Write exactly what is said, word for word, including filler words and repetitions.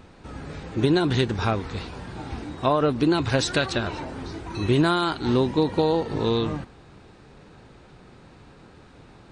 बिना भेदभाव के और बिना भ्रष्टाचार, बिना लोगों को